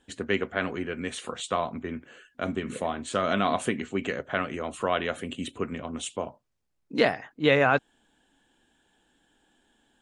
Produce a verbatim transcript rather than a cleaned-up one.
a bigger penalty than this for a start and been and been yeah. fine. So, and I think if we get a penalty on Friday, I think he's putting it on the spot. Yeah, yeah, yeah.